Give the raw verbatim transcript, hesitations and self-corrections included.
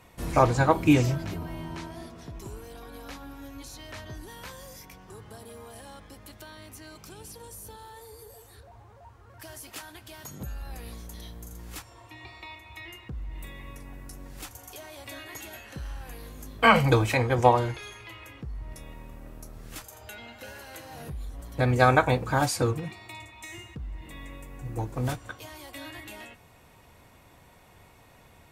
Đỏ sang góc kia nhé. Đổi thành cái voi. Làm giao nắc này cũng khá sớm. Một con nắc.